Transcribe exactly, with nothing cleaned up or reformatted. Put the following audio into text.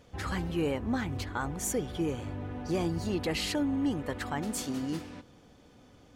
穿越漫长岁月，演绎着生命的传奇。